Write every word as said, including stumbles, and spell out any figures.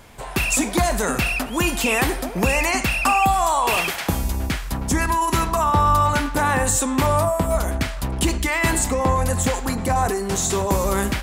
Together, we can win it all. Dribble the ball and pass some more. Kick and score, that's what we got in store.